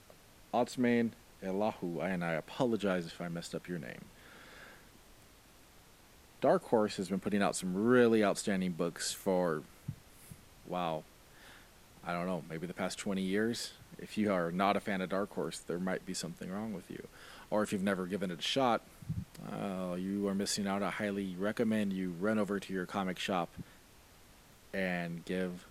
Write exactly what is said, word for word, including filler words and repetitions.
Otsmain Elahu, and I apologize if I messed up your name. Dark Horse has been putting out some really outstanding books for, wow, I don't know, maybe the past twenty years. If you are not a fan of Dark Horse, there might be something wrong with you. Or if you've never given it a shot, uh, you are missing out. I highly recommend you run over to your comic shop and give